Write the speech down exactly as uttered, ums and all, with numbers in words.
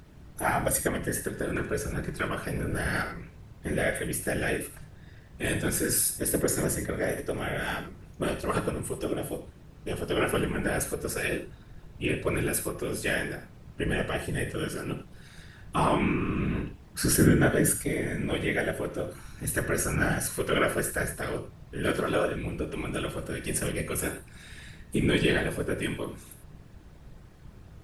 Ah, básicamente se trata de una persona que trabaja en una en la revista Life. Entonces, esta persona se encarga de tomar, a- bueno, trabaja con un fotógrafo. El fotógrafo le manda las fotos a él y él pone las fotos ya en la primera página y todo eso, ¿no? Um, sucede una vez que no llega la foto. Esta persona, su fotógrafo está hasta el otro lado del mundo tomando la foto de quién sabe qué cosa y no llega la foto a tiempo.